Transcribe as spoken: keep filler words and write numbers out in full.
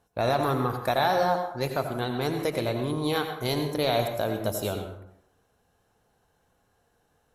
La dama enmascarada deja finalmente que la niña entre a esta habitación.